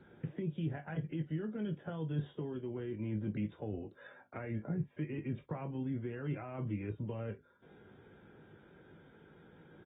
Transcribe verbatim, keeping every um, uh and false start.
I think he. Ha- I, if you're going to tell this story the way it needs to be told, I, I th- it's probably very obvious, but